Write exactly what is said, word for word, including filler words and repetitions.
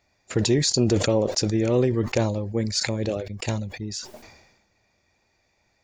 Produced and developed of the early Rogallo wing skydiving canopies.